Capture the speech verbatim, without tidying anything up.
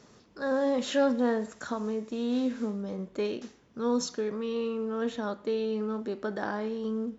Uh, it shows that it's comedy romantic no screaming no shouting no people dying